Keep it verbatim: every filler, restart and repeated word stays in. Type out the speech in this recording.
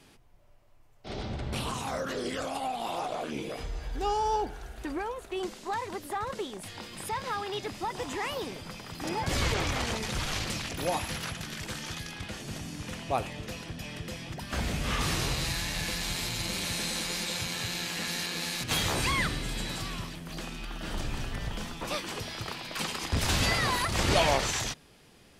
Party on! No! The room's being flooded with zombies. Somehow we need to plug the drain. Wow. Vale. Dios.